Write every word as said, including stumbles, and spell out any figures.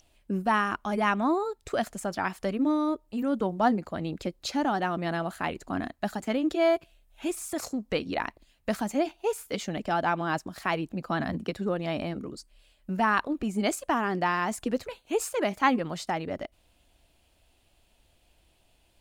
و آدما تو اقتصاد رفتاری ما این رو دنبال میکنیم که چرا آدما میان ما خرید کنن. به خاطر اینکه حس خوب بگیرن، به خاطر حسشونه که آدما از ما خرید میکنن دیگه تو دنیای امروز. و اون بیزینسی برنده است که بتونه حس بهتری به مشتری بده.